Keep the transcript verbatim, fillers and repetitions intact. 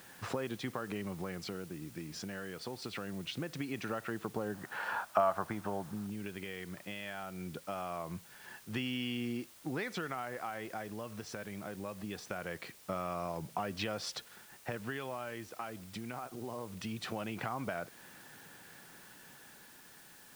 played a two-part game of Lancer, the the scenario Solstice Reign, which is meant to be introductory for player uh, for people new to the game, and um, the Lancer and I, I I love the setting, I love the aesthetic. Uh, I just have realized I do not love D twenty combat.